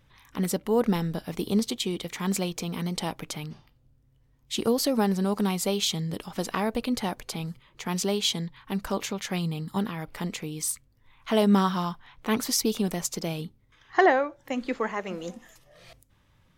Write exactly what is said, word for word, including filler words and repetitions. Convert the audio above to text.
and is a board member of the Institute of Translating and Interpreting. She also runs an organisation that offers Arabic interpreting, translation and cultural training on Arab countries. Hello Maha, thanks for speaking with us today. Hello, thank you for having me.